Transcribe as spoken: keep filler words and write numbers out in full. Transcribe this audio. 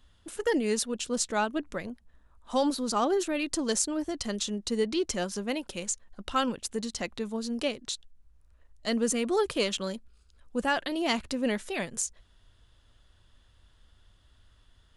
For the news which Lestrade would bring, Holmes was always ready to listen with attention to the details of any case upon which the detective was engaged, and was able occasionally, without any active interference,